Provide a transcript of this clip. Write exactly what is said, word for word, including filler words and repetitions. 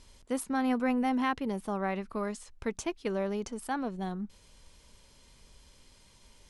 This money will bring them happiness all right, of course, particularly to some of them.